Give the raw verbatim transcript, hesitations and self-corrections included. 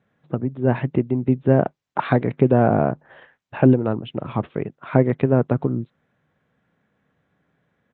طب بيتزا، حتة دين بيتزا، حاجة كده تحل من على المشنقة حرفيا، حاجة كده تاكل.